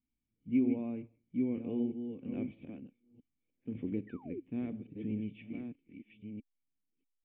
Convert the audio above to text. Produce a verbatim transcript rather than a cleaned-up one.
dy, U R L, and abstract. Don't forget to click tab between each field if you need